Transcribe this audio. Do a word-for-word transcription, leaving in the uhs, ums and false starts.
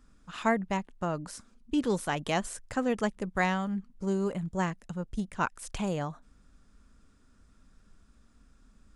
Hard-backed bugs. Beetles, I guess, colored like the brown, blue, and black of a peacock's tail.